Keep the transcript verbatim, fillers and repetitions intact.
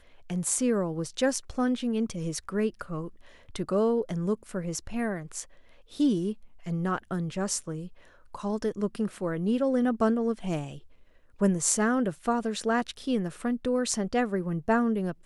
and Cyril was just plunging into his greatcoat to go and look for his parents. He, and not unjustly, called it looking for a needle in a bundle of hay, when the sound of Father's latchkey in the front door sent everyone bounding up